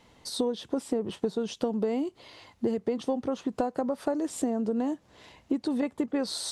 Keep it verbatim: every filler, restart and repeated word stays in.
pessoas, tipo assim, as pessoas estão bem, de repente vão para o hospital e acabam falecendo, né? E tu vê que tem pessoas